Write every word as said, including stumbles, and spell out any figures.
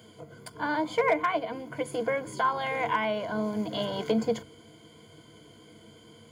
Uh, sure. Hi, I'm Chrissy Bergstaller. I own a vintage